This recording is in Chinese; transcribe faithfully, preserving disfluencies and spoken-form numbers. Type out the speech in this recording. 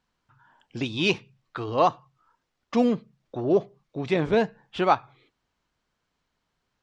里、葛、中、古、古见分，是吧？